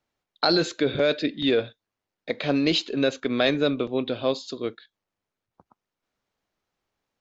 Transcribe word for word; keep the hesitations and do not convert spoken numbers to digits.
Alles gehörte ihr. Er kann nicht in das gemeinsam bewohnte Haus zurück.